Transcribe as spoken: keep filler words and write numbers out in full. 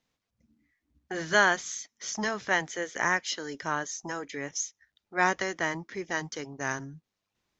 Thus, snow fences actually cause snowdrifts rather than preventing them.